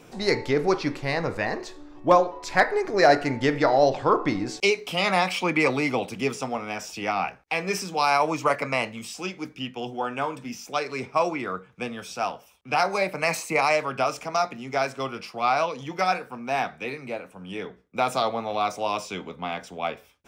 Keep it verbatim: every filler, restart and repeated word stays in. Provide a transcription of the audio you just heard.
Be a give what you can event? Well, technically I can give you all herpes. It can actually be illegal to give someone an S T I. And this is why I always recommend you sleep with people who are known to be slightly hoier than yourself. That way, if an S T I ever does come up and you guys go to trial, you got it from them. They didn't get it from you. That's how I won the last lawsuit with my ex-wife.